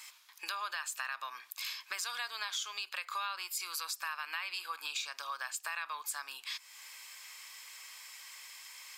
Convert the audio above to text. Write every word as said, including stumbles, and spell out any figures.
Dohoda s Tarabom. Bez ohľadu na šumy pre koalíciu zostáva najvýhodnejšia dohoda s Tarabovcami.